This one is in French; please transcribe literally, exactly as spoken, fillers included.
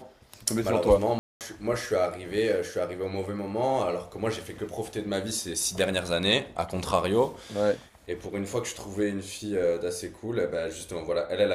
c'est tombé sur toi. Moi je, moi, je suis arrivé, je suis arrivé au mauvais moment, alors que moi, j'ai fait que profiter de ma vie ces six dernières années, à contrario. Ouais. Et pour une fois que je trouvais une fille d'assez cool, eh ben, justement, voilà, elle, elle